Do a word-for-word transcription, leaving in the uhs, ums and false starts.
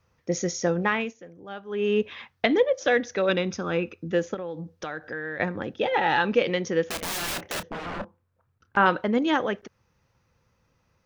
this is so nice and lovely. And then it starts going into like this little darker. I'm like, yeah, I'm getting into this. Like, this now. Um, and then yeah, like